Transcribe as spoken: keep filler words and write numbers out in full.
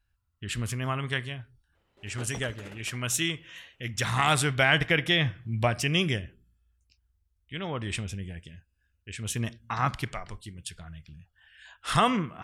यीशु मसीह ने मालूम क्या किया? यीशु मसीह क्या किया? यीशु मसीह एक जहाज में बैठ करके बच नहीं गए। यू नो व्हाट यीशु मसीह ने क्या किया? यीशु मसीह ने आपके पापों की कीमत चुकाने के लिए, हम